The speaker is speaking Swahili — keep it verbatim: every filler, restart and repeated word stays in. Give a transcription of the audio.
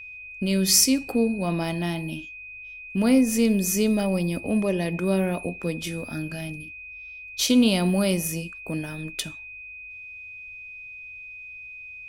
Ni usiku wa manane. Mwezi mzima wenye umbo la duara upo juu angani. Chini ya mwezi kuna mto.